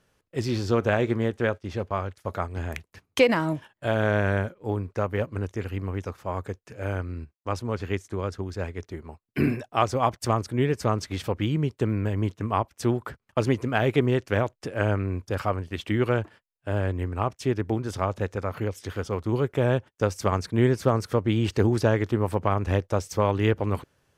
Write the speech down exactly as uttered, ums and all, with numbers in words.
Es ist so, der Eigenmietwert ist aber halt die Vergangenheit. Genau. Äh, und da wird man natürlich immer wieder gefragt, ähm, was muss ich jetzt tun als Hauseigentümer? Also ab zwanzig neunundzwanzig ist vorbei mit dem, mit dem Abzug. Also mit dem Eigenmietwert, ähm, den kann man die Steuern äh, nicht mehr abziehen. Der Bundesrat hat ja da kürzlich so durchgegeben, dass zwanzig neunundzwanzig vorbei ist. Der Hauseigentümerverband hat das zwar lieber noch